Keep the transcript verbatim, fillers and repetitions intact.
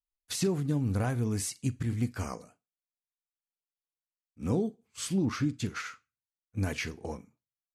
Все в нем нравилось и привлекало. «Ну, слушайте ж», — начал он.